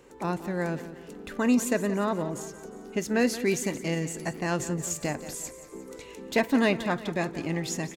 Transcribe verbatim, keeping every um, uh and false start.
author of twenty-seven novels. His most recent is A Thousand Steps. Jeff and I talked about the intersection